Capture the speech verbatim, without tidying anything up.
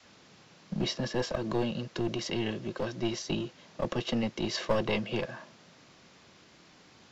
Businesses are going into this area because they see opportunities for them here.